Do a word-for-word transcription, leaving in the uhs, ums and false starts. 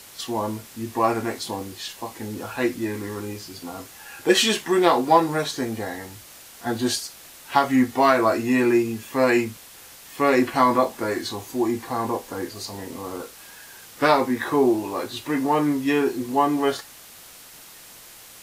this one, you buy the next one. You fucking, I hate yearly releases, man. They should just bring out one wrestling game and just have you buy like yearly thirty, thirty pound updates or forty pound updates or something like that. That would be cool. Like, just bring one year, one rest.